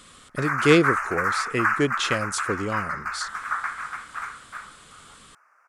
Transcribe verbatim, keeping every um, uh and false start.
and it gave, of course, a good chance for the arms.